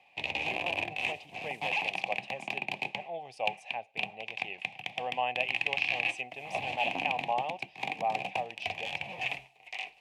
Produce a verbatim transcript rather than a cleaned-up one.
two hundred twenty-three residents got tested and all results have been negative. A reminder, if you're showing symptoms, no matter how mild, you are encouraged to get tested.